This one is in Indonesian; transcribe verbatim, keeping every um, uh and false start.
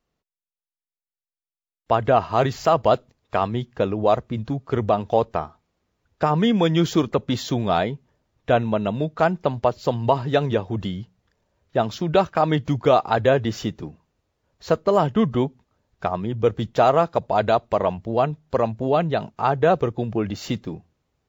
Pada hari Sabat, kami keluar pintu gerbang kota. Kami menyusur tepi sungai dan menemukan tempat sembahyang Yahudi yang sudah kami duga ada di situ. Setelah duduk, kami berbicara kepada perempuan-perempuan yang ada berkumpul di situ.